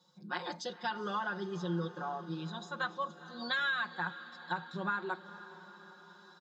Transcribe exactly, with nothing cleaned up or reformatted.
Vai a cercarlo ora, vedi se lo trovi. Sono stata fortunata a trovarla